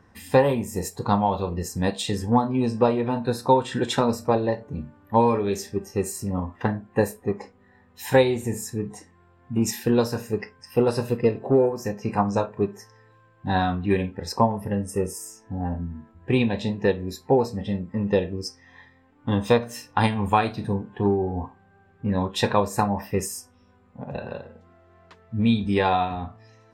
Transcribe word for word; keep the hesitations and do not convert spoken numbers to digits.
phrases to come out of this match is one used by Juventus coach Luciano Spalletti, always with his, you know, fantastic phrases, with these philosophic, philosophical quotes that he comes up with um, during press conferences, um, pre-match interviews, post-match in- interviews. In fact, I invite you to, to you know, check out some of his uh, media